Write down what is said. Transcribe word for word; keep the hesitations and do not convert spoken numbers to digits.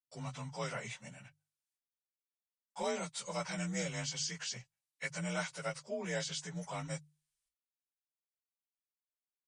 kumaton koira-ihminen. Koirat ovat hänen mieleensä siksi, että ne lähtevät kuuliaisesti mukaan met-